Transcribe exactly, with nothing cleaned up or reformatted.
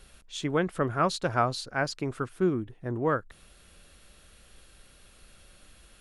She went from house to house asking for food and work.